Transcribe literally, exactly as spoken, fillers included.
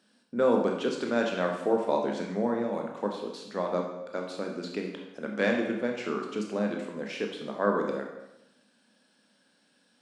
No, but just imagine our forefathers in Montreal in corselets drawn up outside this gate, and a band of adventurers just landed from their ships in the harbor there.